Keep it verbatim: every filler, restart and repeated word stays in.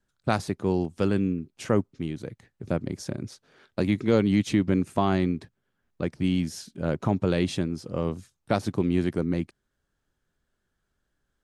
classical villain trope music, if that makes sense. Like you can go on YouTube and find like these uh, compilations of classical music that make